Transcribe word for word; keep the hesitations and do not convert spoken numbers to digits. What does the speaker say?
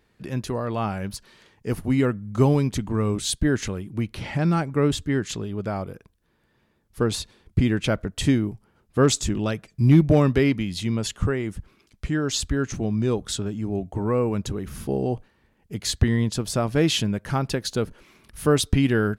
into our lives if we are going to grow spiritually. We cannot grow spiritually without it. First Peter chapter two, verse two, like newborn babies, you must crave pure spiritual milk so that you will grow into a full experience of salvation. The context of First Peter